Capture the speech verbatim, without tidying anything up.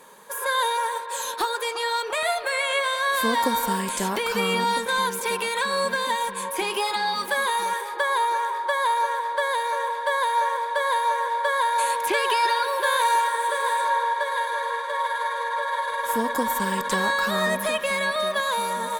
Vocalfy dot com. Vocalfy dot com.